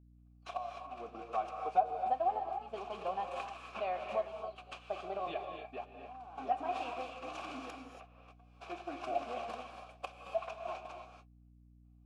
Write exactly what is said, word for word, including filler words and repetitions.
Uh, what was that? What's that? Is that the one that these little like donuts? They're well, it's like it's like little. Yeah, yeah. yeah. That's my favorite. It's pretty cool.